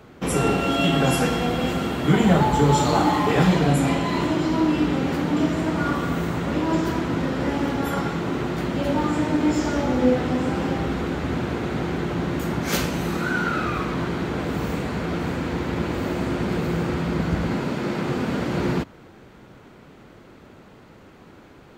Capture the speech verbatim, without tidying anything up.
お聞きください。無理なご乗車はおやめください。